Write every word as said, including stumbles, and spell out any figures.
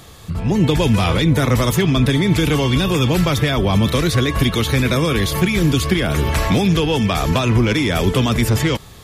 Mundo Bomba, venta, reparación, mantenimiento y rebobinado de bombas de agua, motores eléctricos, generadores, frío industrial. Mundo Bomba, valvulería, automatización.